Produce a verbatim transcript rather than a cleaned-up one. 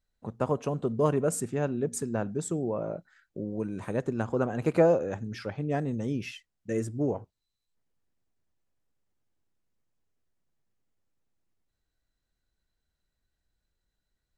كنت اخد شنطه ظهري بس فيها اللبس اللي هلبسه و... والحاجات اللي هاخدها معايا. انا كده كده احنا مش رايحين يعني نعيش، ده اسبوع.